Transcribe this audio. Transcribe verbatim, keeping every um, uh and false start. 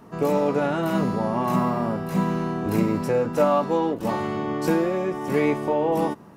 Golden one, lead to double one, two, three, four.